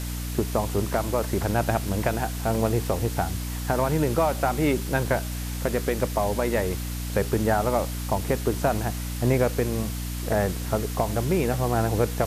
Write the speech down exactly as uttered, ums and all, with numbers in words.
จุดสองศูนย์กรัมก็สี่พันนัดนะครับเหมือนกันนะฮะรางวัลที่สองที่สามรางวัลที่หนึ่งก็ตามที่นั่นก็ก็จะเป็นกระเป๋าใบใหญ่ใส่ปืนยาวแล้วก็กล่องเคสปืนสั้นนะฮะอันนี้ก็เป็นกล่องดัมมี่นะประมาณนั้นผมก็จ